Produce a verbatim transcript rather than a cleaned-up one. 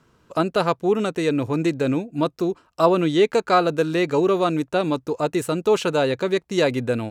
ಅಂತಹ ಪೂರ್ಣತೆಯನ್ನು ಹೊಂದಿದ್ದನು ಮತ್ತು ಅವನು ಏಕಕಾಲದಲ್ಲೇ ಗೌರವಾನ್ವಿತ ಮತ್ತು ಅತಿ ಸಂತೋಷದಾಯಕ ವ್ಯಕ್ತಿಯಾಗಿದ್ದನು.